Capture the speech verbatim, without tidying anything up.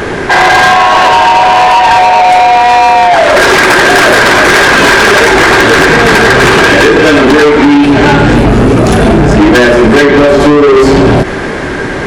It's been a great week. We've had some great bus tours.